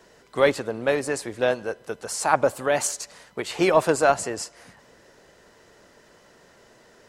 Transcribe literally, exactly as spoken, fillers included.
greater than Moses. We've learned that, that the Sabbath rest which he offers us is